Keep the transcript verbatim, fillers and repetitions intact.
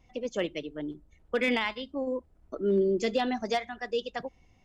केबे चली परिबनी गोटे नारी को जदि आमे हजार टंका देकी ताको